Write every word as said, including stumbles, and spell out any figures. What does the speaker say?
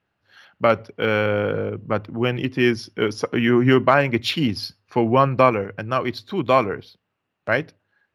But uh, but when it is uh, so you you're buying a cheese for one dollar and now it's two dollars, right?